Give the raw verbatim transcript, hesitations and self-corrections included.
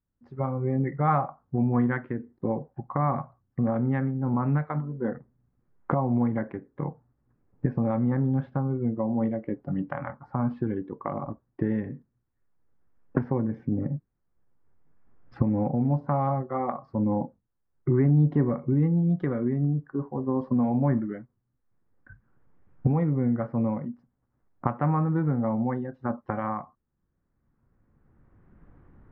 一番上が重いラケットとか、その網網の真ん中の部分が重いラケット。で、その網網の下の部分が重いラケットみたいなさん種類とかあって、で、そうですね。その重さが、その上に行けば、上に行けば上に行くほど、その重い部分。重い部分が、その、頭の部分が重いやつだったら、